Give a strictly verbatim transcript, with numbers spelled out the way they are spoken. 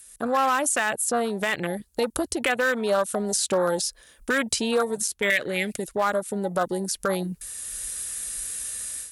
And while I sat studying Ventnor, they put together a meal from the stores, brewed tea over the spirit lamp with water from the bubbling spring.